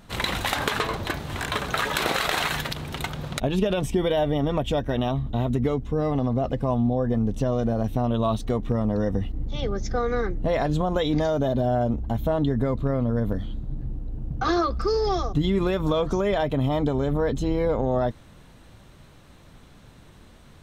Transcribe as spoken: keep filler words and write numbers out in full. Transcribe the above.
I just got done scuba diving. I'm in my truck right now. I have the GoPro and I'm about to call Morgan to tell her that I found her lost GoPro in the river. Hey, what's going on? Hey, I just want to let you know that uh, I found your GoPro in the river. Oh, cool! Do you live locally? I can hand deliver it to you, or I...